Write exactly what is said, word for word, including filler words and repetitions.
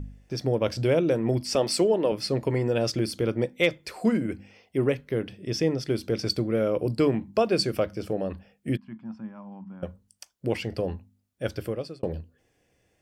till småbacksduellen mot Samsonov som kom in i det här slutspelet med ett sju i record i sin slutspelshistoria och dumpades ju faktiskt, får man uttryckligen säga, av Washington efter förra säsongen.